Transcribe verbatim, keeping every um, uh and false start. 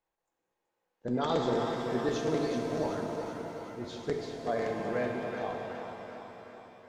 The nozzle, traditionally in horn, is fixed by a red collar.